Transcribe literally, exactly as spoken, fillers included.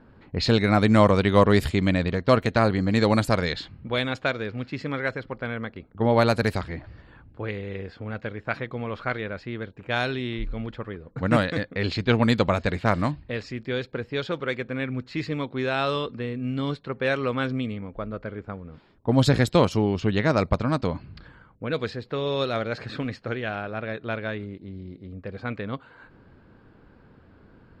Es el granadino Rodrigo Ruiz Jiménez. Director, ¿qué tal? Bienvenido, buenas tardes. Buenas tardes, muchísimas gracias por tenerme aquí. ¿Cómo va el aterrizaje? Pues un aterrizaje como los Harrier, así vertical y con mucho ruido. Bueno, el sitio es bonito para aterrizar, ¿no? El sitio es precioso, pero hay que tener muchísimo cuidado de no estropear lo más mínimo cuando aterriza uno. ¿Cómo se gestó su, su llegada al patronato? Bueno, pues esto la verdad es que es una historia larga, larga y, y, y interesante, ¿no?